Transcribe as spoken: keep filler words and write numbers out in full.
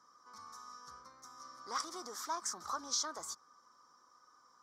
L'arrivée de Flag, son premier chien d'assistance.